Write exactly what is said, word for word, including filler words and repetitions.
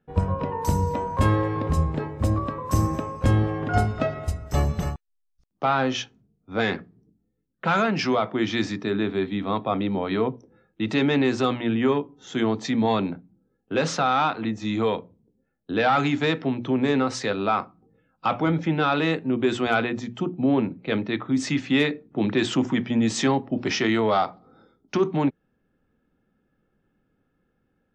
Page vingt. quarante jours après Jésus était levé vivant parmi moyo, il te mené zanmi yo sur yon timon. Le ça li dit yo, les arrivé pour me tourner dans ciel là. Après me finale, nous besoin aller dire tout le monde qui m'te crucifié pour me souffrir punition pour péché yo a. Tout le monde